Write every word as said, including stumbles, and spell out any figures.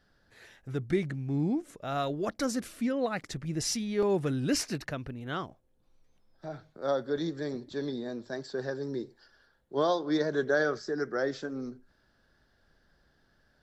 The big move. Uh, what does it feel like to be the C E O of a listed company now? Uh, uh, good evening, Jimmy, and thanks for having me. Well, we had a day of celebration